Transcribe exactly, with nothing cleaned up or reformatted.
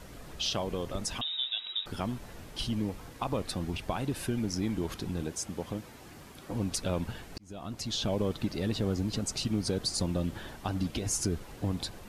Shoutout ans Gramm Kino Abaton, wo ich beide Filme sehen durfte in der letzten Woche. Und ähm, dieser Anti-Shoutout geht ehrlicherweise nicht ans Kino selbst, sondern an die Gäste und